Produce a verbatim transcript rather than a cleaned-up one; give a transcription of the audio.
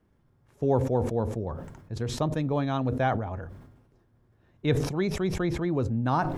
four four four four? Is there something going on with that router? If three three three three was not